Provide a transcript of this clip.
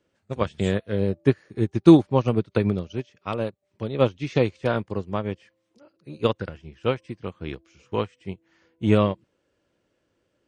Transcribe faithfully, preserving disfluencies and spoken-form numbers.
No właśnie, tych tytułów można by tutaj mnożyć, ale ponieważ dzisiaj chciałem porozmawiać i o teraźniejszości trochę, i o przyszłości, i o